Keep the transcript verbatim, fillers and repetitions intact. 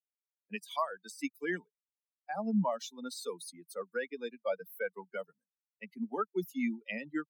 and it's hard to see clearly. Allen Marshall and Associates are regulated by the federal government and can work with you and your